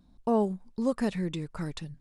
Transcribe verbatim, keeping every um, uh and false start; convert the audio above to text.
Oh, look at her, dear Carton.